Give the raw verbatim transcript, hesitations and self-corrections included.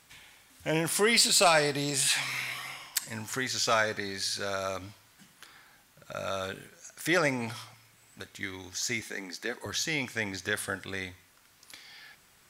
And in free societies, in free societies, uh, uh, feeling that you see things diff or seeing things differently